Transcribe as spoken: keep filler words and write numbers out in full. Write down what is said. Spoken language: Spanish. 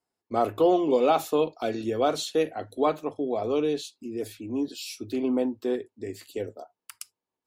Marcó un golazo al llevarse a cuatro jugadores y definir sutilmente de izquierda.